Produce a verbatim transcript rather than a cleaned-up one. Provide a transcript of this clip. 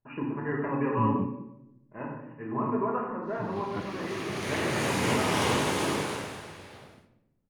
عشان كنت فاكر كان ابيض اه. مم. ها المهم الواد احمد ده هو كان ايه